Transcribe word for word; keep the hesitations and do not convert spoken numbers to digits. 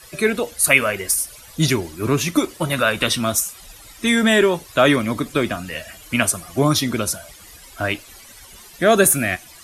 いけると幸いです。以上よろしくお願いいたします。っていうメールを太陽に送っといたんで、皆様ご安心ください。はい。ではですね、